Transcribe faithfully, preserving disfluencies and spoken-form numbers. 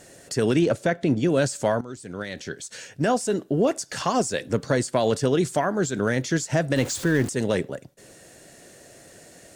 Volatility affecting U S farmers and ranchers. Nelson, what's causing the price volatility farmers and ranchers have been experiencing lately?